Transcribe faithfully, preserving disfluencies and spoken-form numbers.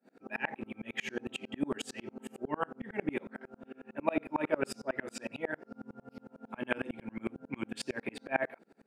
back and you make sure that you do or save before, you're going to be okay. And like like I was like I was saying here, I know that you can move, move the staircase back.